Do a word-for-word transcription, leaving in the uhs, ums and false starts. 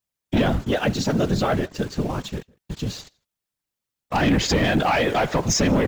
Yeah, yeah. I just have no desire to, to, to watch it. It just. I understand. I, I felt the same way